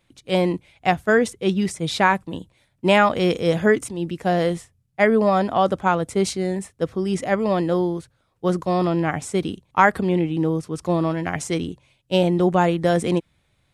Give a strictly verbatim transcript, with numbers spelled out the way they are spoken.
And at first, it used to shock me. Now it, it hurts me because everyone, all the politicians, the police, everyone knows what's going on in our city. Our community knows what's going on in our city, and nobody does anything.